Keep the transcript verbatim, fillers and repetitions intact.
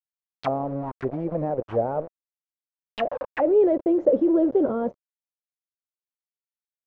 Um, did he even have a job? I, I mean, I think so. He lived in Austin.